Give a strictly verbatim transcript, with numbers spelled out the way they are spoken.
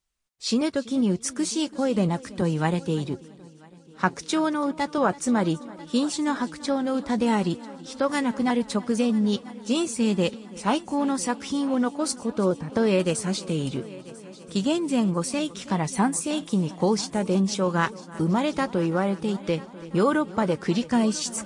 死ぬ時に美しい声で鳴くと言われている。白鳥の歌とはつまり、瀕死の白鳥の歌であり、人が亡くなる直前に人生で最高の作品を残すことを例えで指している。紀元前ご世紀からさん世紀にこうした伝承が生まれたと言われていて、ヨーロッパで繰り返し使